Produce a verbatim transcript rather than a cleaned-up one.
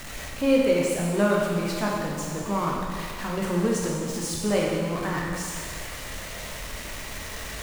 Hear this and learn from the extravagance of the grant, how little wisdom was displayed in your acts.